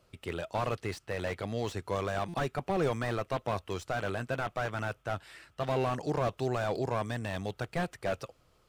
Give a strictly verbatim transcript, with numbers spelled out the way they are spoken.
kaikille artisteille eikä muusikoille, ja aika paljon meillä tapahtuu sitä edelleen tänä päivänä, että tavallaan ura tulee ja ura menee, mutta Kätkät